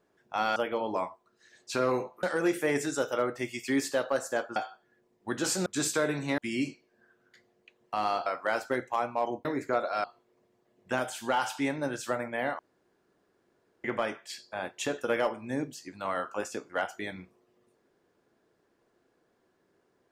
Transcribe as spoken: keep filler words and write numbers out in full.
uh, as I go along. So the early phases, I thought I would take you through step by step. We're just in, just starting here. B, uh, a Raspberry Pi model. We've got a that's Raspbian that is running there. Gigabyte uh, chip that I got with Noobs, even though I replaced it with Raspbian.